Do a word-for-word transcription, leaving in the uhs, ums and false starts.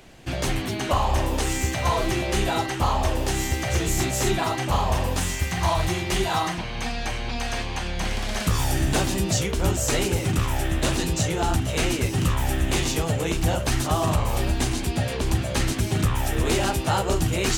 Balls, all you need are balls. two sixty are balls, all you need are. Nothing too prosaic, nothing too archaic. Here's your wake-up call. We are bivocation.